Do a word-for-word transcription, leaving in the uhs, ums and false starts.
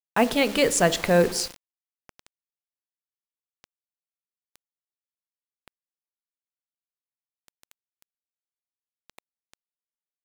I can't get such coats.